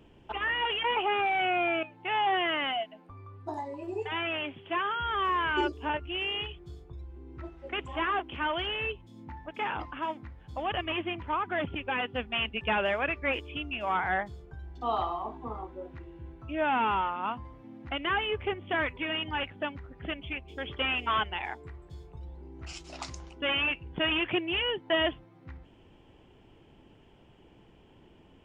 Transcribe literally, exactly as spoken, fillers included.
Oh, yay! Good. Bye. Nice job, Puggy. Good job, Kelly. Look at how what amazing progress you guys have made together. What a great team you are. Oh, probably. Yeah. And now you can start doing like some tricks and treats for staying on there. So you, so you can use this